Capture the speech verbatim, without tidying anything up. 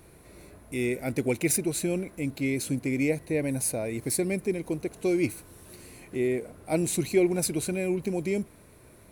eh, ante cualquier situación en que su integridad esté amenazada, y especialmente en el contexto de B I F. Eh, han surgido algunas situaciones en el último tiempo